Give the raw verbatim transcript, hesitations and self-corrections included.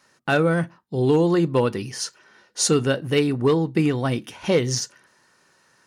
our lowly bodies, so that they will be like his,